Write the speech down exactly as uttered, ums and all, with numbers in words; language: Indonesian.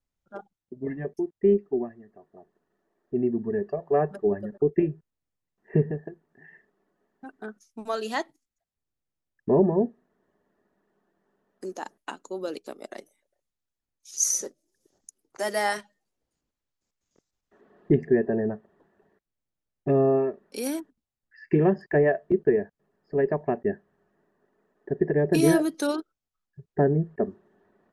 Buburnya putih, kuahnya coklat. Ini buburnya coklat, kuahnya putih. Mau lihat? Mau, mau. Bentar, aku balik kameranya. Set. Dadah. Ih, kelihatan enak. Uh, yeah. Sekilas kayak itu ya, selai coklat ya. Tapi ternyata yeah, dia betul. Tan hitam.